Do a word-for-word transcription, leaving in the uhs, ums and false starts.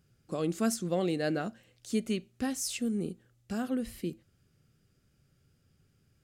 Encore une fois, souvent les nanas qui étaient passionnées par le fait